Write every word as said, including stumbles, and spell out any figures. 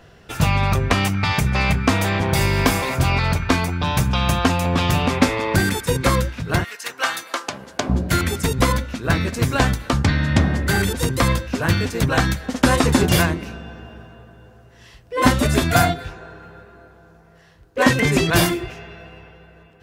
Blankety blank, blankety blank, blankety blank, blankety blank, blankety blank.